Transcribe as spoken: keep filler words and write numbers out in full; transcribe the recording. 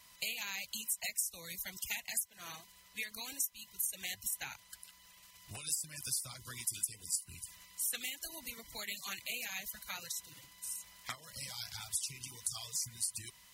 A I Eats X story from Kat Espinal, we are going to speak with Samantha Stock. What is Samantha Stock bringing to the table this week? Samantha will be reporting on A I for college students. How are A I apps changing what college students do?